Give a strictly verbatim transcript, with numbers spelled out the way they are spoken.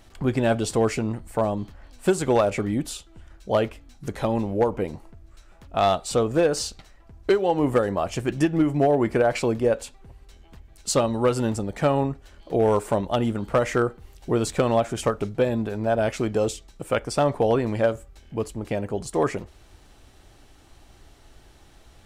We can have distortion from physical attributes, like the cone warping. Uh, so this, it won't move very much. If it did move more, we could actually get some resonance in the cone, or from uneven pressure, where this cone will actually start to bend, and that actually does affect the sound quality, and we have what's mechanical distortion.